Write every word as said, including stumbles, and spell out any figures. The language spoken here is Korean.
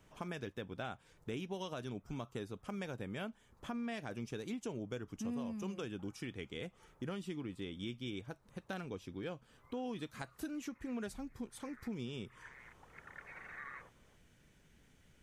판매될 때보다 네이버가 가진 오픈마켓에서 판매가 되면 판매 가중치에다 일 점 오 배를 붙여서 음. 좀 더 이제 노출이 되게 이런 식으로 이제 얘기했다는 것이고요. 또 이제 같은 쇼핑몰의 상품 상품이